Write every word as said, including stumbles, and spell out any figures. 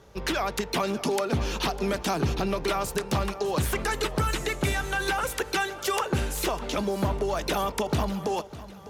Clot it and toll, hot metal and no glass the pan hole. Sick of you run the game, no lost the control. Suck your mama boy, damp up and boat.